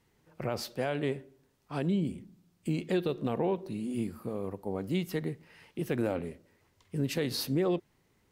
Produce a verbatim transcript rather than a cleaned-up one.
распяли они, и этот народ, и их руководители, и так далее. И начали смело